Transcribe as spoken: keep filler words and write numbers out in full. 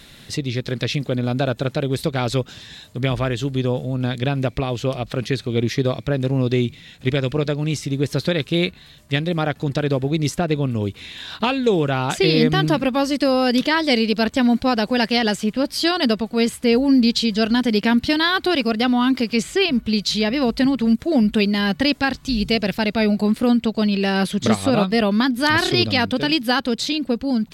sedici e trentacinque nell'andare a trattare questo caso. Dobbiamo fare subito un grande applauso a Francesco che è riuscito a prendere uno dei, ripeto, protagonisti di questa storia che vi andremo a raccontare dopo, quindi state con noi. Allora, sì, ehm... intanto a proposito di Cagliari ripartiamo un po' da quella che è la situazione dopo queste undici giornate di campionato. Ricordiamo anche che Semplici aveva ottenuto un punto in tre partite per fare poi un confronto con il successore, Brava. ovvero Mazzarri, che ha totalizzato cinque punti